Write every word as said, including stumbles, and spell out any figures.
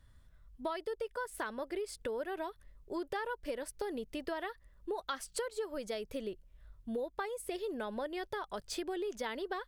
ବୈଦ୍ୟୁତିକ ସାମଗ୍ରୀ ଷ୍ଟୋରର ଉଦାର ଫେରସ୍ତ ନୀତି ଦ୍ୱାରା ମୁଁ ଆଶ୍ଚର୍ଯ୍ୟ ହୋଇଯାଇଥିଲି। ମୋ ପାଇଁ ସେହି ନମନୀୟତା ଅଛି ବୋଲି ଜାଣିବା